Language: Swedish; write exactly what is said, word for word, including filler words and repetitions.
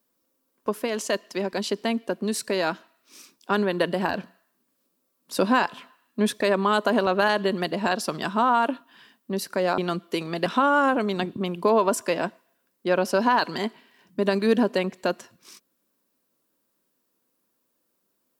på fel sätt. Vi har kanske tänkt att nu ska jag använda det här så här. Nu ska jag mata hela världen med det här som jag har. Nu ska jag göra någonting med det här. Mina, min gåva ska jag göra så här med. Medan Gud har tänkt att